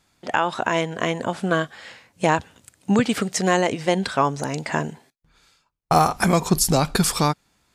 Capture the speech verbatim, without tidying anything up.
auch ein, ein offener, ja, multifunktionaler Eventraum sein kann. Einmal kurz nachgefragt.